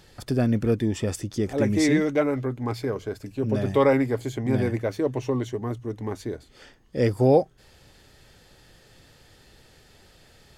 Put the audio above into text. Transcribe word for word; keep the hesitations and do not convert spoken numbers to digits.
Αυτή ήταν η πρώτη ουσιαστική εκτίμηση. Αλλά και δεν κάνανε προετοιμασία ουσιαστική. Οπότε ναι. τώρα είναι και αυτή σε μια ναι. διαδικασία όπως όλες οι ομάδες προετοιμασίας. Εγώ